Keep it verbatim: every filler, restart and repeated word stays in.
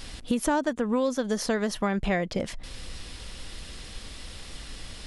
He saw that the rules of the service were imperative.